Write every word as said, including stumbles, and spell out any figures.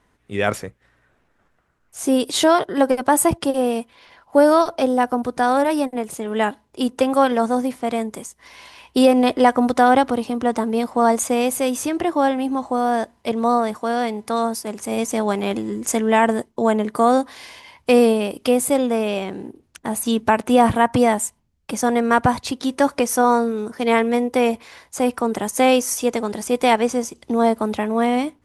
y darse. Sí, yo lo que pasa es que juego en la computadora y en el celular y tengo los dos diferentes. Y en e- la computadora, por ejemplo, también juego al C S y siempre juego el mismo juego, el modo de juego en todos el C S o en el celular o en el COD, eh, que es el de mm, así partidas rápidas que son en mapas chiquitos que son generalmente seis contra seis, siete contra siete, a veces nueve contra nueve.